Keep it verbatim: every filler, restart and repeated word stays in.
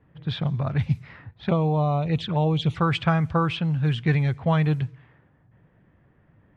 to somebody. So uh, it's always a first-time person who's getting acquainted